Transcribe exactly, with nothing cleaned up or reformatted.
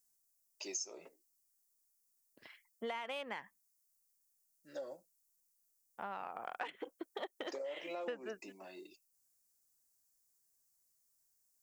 ¿Qué soy? La arena. No. Oh. Te voy a dar la última y...